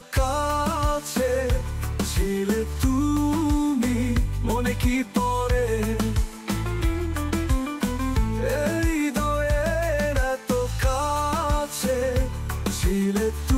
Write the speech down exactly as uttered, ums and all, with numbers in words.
কাছে ছিলে তুমি, মনে কি পড়ে হৃদয়ের এত কাছে ছিলে।